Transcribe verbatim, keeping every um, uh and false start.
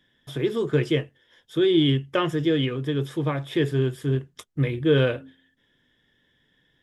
随处可见。所以当时就有这个触发，确实是每个